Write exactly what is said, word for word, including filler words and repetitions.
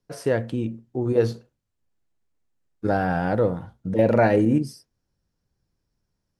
Si aquí hubiese, claro, de raíz.